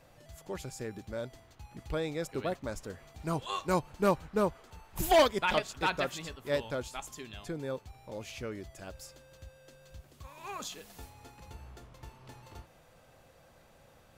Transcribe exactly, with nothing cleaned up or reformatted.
Of course I saved it, man. You're playing against Good the Whackmaster. No, no, no, no. Fuck! It that touched. Hit, that it definitely touched. hit the floor. Yeah, it touched. That's two nil. two nil. I'll show you taps. Oh, shit.